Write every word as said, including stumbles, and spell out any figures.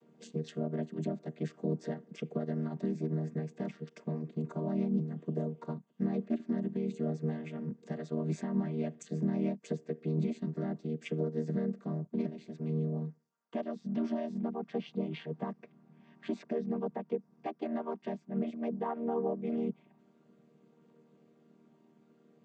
Jeśli trzeba brać udział w takiej szkółce, przykładem na to jest jedna z najstarszych członkiń koła Janina Pudełko. Najpierw na ryby jeździła z mężem, teraz łowi sama i jak przyznaje, przez te pięćdziesiąt lat jej przygody z wędką wiele się zmieniło. Teraz dużo jest nowocześniejsze, tak? Wszystko jest nowo takie, takie nowoczesne. Myśmy dawno łowili